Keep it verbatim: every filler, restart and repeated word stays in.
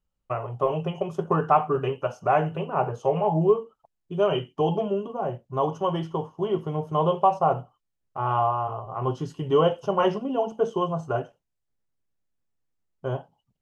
Não, então não tem como você cortar por dentro da cidade, não tem nada, é só uma rua e também todo mundo vai. Na última vez que eu fui, eu fui no final do ano passado. A, a notícia que deu é que tinha mais de um milhão de pessoas na cidade. É.